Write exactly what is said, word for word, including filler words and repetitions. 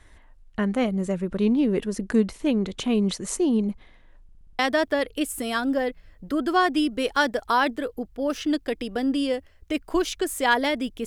And then, as everybody knew, it was a good thing to change the scene. ज़्यादातर हिस्सें आंह्‌गर दुधवा दी बेहद्द आर्द्र उपोष्ण कटिबंधीय ते खुश्क स्यालै दी किस्म